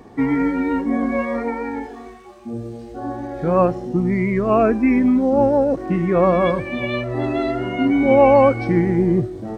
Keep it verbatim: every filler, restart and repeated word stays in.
Часы одинокие, ночи